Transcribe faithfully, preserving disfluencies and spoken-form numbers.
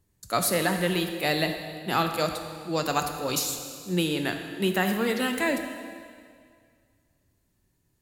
Jos ei lähde liikkeelle, ne alkiot vuotavat pois, niin niitä ei voi enää käyttää.